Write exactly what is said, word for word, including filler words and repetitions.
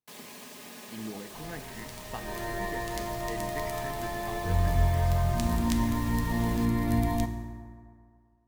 Il l'aurait convaincu par l'explication et les extraits de son ardeur manifeste.